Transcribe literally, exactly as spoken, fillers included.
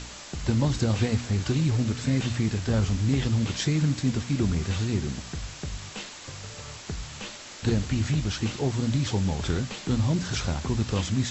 De Mazda vijf heeft driehonderdvijfenveertigduizend negenhonderdzevenentwintig kilometer gereden. De M P V beschikt over een dieselmotor, een handgeschakelde transmissie.